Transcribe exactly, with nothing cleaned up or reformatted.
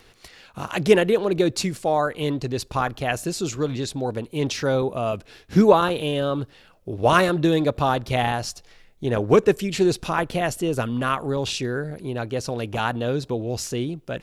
Uh, again, I didn't want to go too far into this podcast. This was really just more of an intro of who I am, why I'm doing a podcast. You know, what the future of this podcast is, I'm not real sure. You know, I guess only God knows, but we'll see. But